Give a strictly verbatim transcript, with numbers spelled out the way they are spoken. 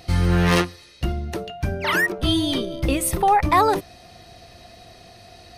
E is for elephant.